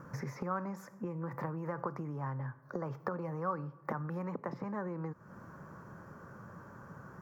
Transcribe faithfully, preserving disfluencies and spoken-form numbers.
decisiones y en nuestra vida cotidiana. La historia de hoy también está llena de mensajes